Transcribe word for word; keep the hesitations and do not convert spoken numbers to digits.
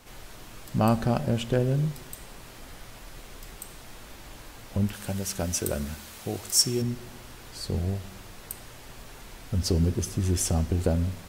Marker erstellen und kann das Ganze dann hochziehen. So. Und somit ist dieses Sample dann